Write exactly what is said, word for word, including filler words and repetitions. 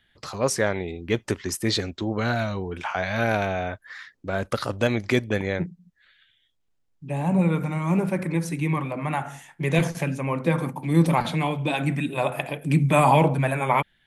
خلاص يعني جبت بلاي ستيشن اتنين بقى، والحياة بقت تقدمت جدا يعني. ده انا ده انا انا فاكر نفسي جيمر لما انا مدخل زي ما قلت لك الكمبيوتر عشان اقعد بقى اجيب ال- اجيب بقى هارد مليان العاب